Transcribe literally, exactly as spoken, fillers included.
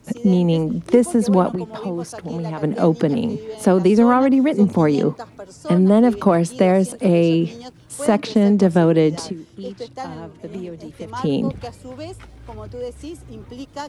meaning this is what we post when we have an opening. So these are already written for you. And then, of course, there's a section devoted to each of the B O D fifteen.